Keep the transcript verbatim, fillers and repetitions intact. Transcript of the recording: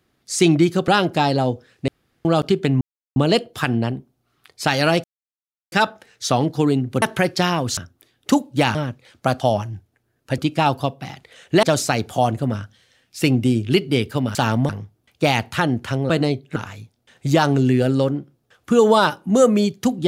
สิ่งดีกับร่างกายเราในของเราที่เป็นเมล็ดพันธุ์นั้นใส่อะไรครับสองโครินธ์บทพระเจ้าทุกอย่างประทานพระที่เก้าข้อแปดและจะใส่พรเข้ามาสิ่งดีฤทธิ์เดชเข้ามาสามารถแก่ท่านทั้งไปในหลายอย่างเหลือล้นเพื่อว่าเมื่อมีทุกอย่าง